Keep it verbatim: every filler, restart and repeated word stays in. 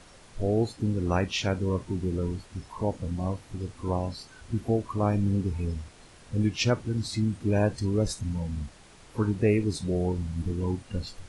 paused in the light shadow of the willows to crop a mouthful of grass before climbing the hill, and the chaplain seemed glad to rest a moment, for the day was warm and the road dusty.